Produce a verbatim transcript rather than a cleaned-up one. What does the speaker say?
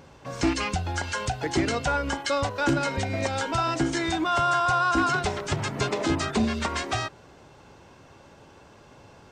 Te quiero tanto cada día más y más.